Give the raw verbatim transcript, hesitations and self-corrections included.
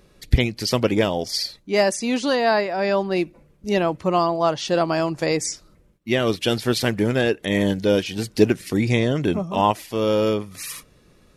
paint to somebody else. Yes, usually I, I only, you know, put on a lot of shit on my own face. Yeah, it was Jen's first time doing it, and uh, she just did it freehand and uh-huh. off of